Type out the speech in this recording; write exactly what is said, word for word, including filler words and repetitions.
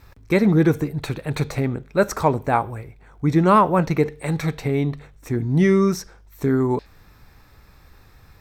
Getting rid of the inter- entertainment, let's call it that way. We do not want to get entertained through news, through